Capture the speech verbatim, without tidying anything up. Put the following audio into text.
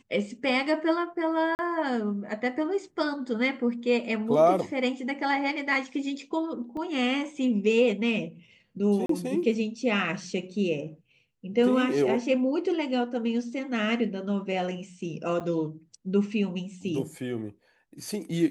É, se pega pela, pela, até pelo espanto, né? Porque é muito Claro. diferente daquela realidade que a gente co- conhece e vê, né? Do, Sim, do que a sim. gente acha que é. Então, eu Sim, ach- eu achei muito legal também o cenário da novela em si, ó, do, do filme em do si. filme. Sim, e,